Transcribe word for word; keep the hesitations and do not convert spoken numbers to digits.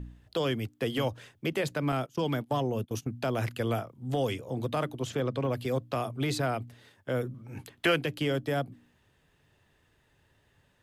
toimitte jo. Miten tämä Suomen valloitus nyt tällä hetkellä voi? Onko tarkoitus vielä todellakin ottaa lisää ö, työntekijöitä ja